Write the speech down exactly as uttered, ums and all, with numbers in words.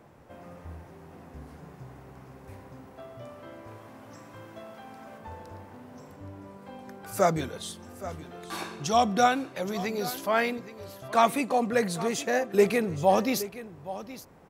Fabulous. Fabulous. Job done. Everything is fine. काफी complex dish है, लेकिन बहुत ही